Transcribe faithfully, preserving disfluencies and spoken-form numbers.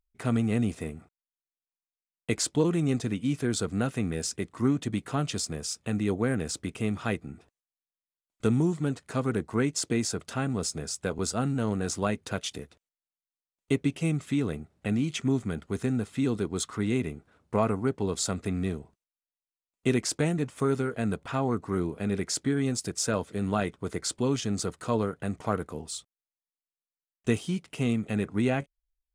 becoming anything. Exploding into the ethers of nothingness, it grew to be consciousness, and the awareness became heightened. The movement covered a great space of timelessness that was unknown as light touched it. It became feeling, and each movement within the field it was creating brought a ripple of something new. It expanded further, and the power grew, and it experienced itself in light with explosions of color and particles. The heat came and it reacted